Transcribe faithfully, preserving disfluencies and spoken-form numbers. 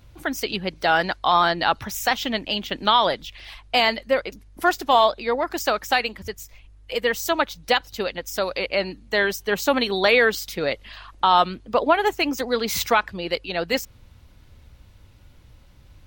conference that you had done on uh, procession and ancient knowledge. And there, first of all, your work is so exciting because it's there's so much depth to it, and it's so and there's there's so many layers to it. Um, but one of the things that really struck me that you know this